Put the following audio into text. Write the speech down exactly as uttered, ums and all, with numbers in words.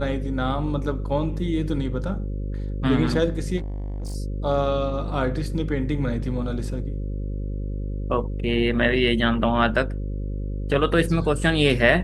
आई थी, नाम मतलब कौन थी ये तो नहीं पता, लेकिन शायद किसी आर्टिस्ट ने पेंटिंग बनाई थी मोनालिसा की। ओके, मैं भी यही जानता हूँ आज तक। चलो, तो इसमें क्वेश्चन ये है